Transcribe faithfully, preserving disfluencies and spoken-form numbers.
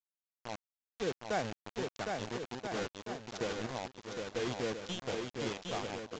啊，这在这在这个这个很好的一个基本面上，